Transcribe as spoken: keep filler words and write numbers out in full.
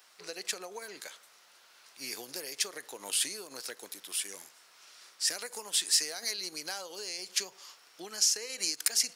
el derecho a la huelga, y es un derecho reconocido en nuestra Constitución. Se han, reconocido, se han eliminado, de hecho, una serie, casi